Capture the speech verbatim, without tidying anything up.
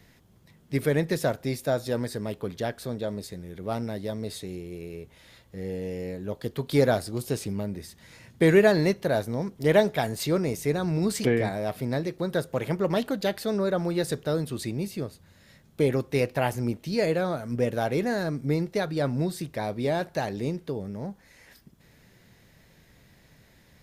diferentes artistas, llámese Michael Jackson, llámese Nirvana, llámese eh, lo que tú quieras, gustes y mandes. Pero eran letras, ¿no? Eran canciones, era música, sí. A final de cuentas. Por ejemplo, Michael Jackson no era muy aceptado en sus inicios, pero te transmitía, era verdaderamente había música, había talento, ¿no?